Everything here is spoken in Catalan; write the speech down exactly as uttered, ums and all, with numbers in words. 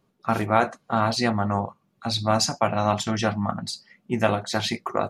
Arribat a Àsia Menor, es va separar dels seus germans i de l'exèrcit croata.